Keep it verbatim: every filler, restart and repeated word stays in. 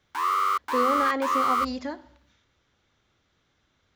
Do you know anything of it?